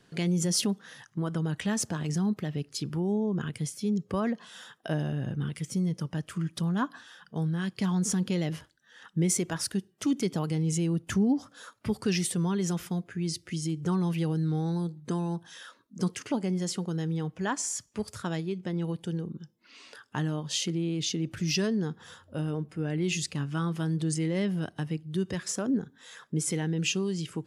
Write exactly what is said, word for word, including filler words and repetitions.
Organisation. Moi, dans ma classe, par exemple, avec Thibaut, Marie-Christine, Paul, euh, Marie-Christine n'étant pas tout le temps là, on a quarante-cinq élèves. Mais c'est parce que tout est organisé autour pour que justement les enfants puissent puiser dans l'environnement, dans, dans toute l'organisation qu'on a mis en place pour travailler de manière autonome. Alors, chez les, chez les plus jeunes, euh, on peut aller jusqu'à vingt, vingt-deux élèves avec deux personnes, mais c'est la même chose, il faut